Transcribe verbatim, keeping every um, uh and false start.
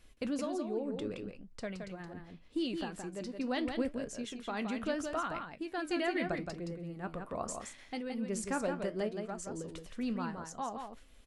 It was, it was all, all your doing, doing, turning, turning to Anne. Anne. He, he fancied, fancied that if you went, went with us, he should find you close by. by. He fancied, he fancied everybody to be living in Uppercross, and when, and when he discovered that Lady Russell lived three miles off,